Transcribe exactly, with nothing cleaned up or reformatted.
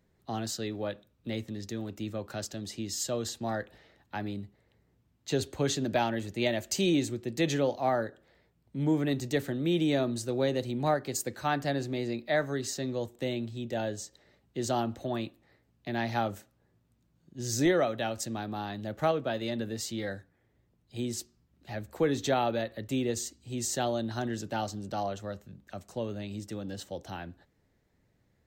honestly, what Nathan is doing with Devo Customs. He's so smart. I mean, just pushing the boundaries with the N F Ts, with the digital art, moving into different mediums, the way that he markets, the content is amazing. Every single thing he does is on point, and I have zero doubts in my mind that probably by the end of this year, he's have quit his job at Adidas. He's selling hundreds of thousands of dollars worth of clothing. He's doing this full time.